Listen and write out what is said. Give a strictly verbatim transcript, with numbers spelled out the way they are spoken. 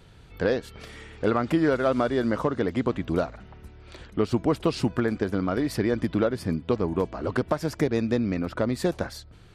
tres. El banquillo del Real Madrid es mejor que el equipo titular. Los supuestos suplentes del Madrid serían titulares en toda Europa. Lo que pasa es que venden menos camisetas.